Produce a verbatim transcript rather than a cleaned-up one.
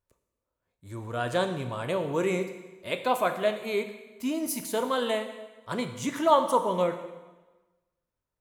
युवराजान निमाणे ओव्हरींत एका फाटल्यान एक तीन सिक्सर मारले आनी जिखलो आमचो पंगड.